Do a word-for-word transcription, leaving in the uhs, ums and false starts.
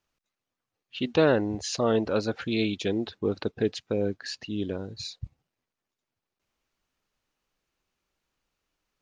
He then signed as a free agent with the Pittsburgh Steelers.